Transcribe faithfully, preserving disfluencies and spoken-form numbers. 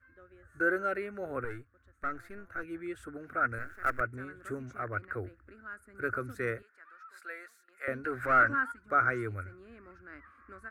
दोरोङारि महरै बांसिन थागिबि सुबुंफ्रानो आबादनि झुम आबादखौ रोखोमसे स्लेश एन्ड बार्न बाहायोमोन।